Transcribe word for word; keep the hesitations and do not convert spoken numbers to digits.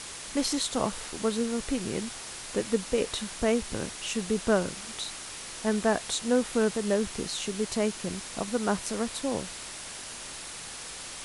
Missus Toff was of opinion that the bit of paper should be burned, and that no further notice should be taken of the matter at all.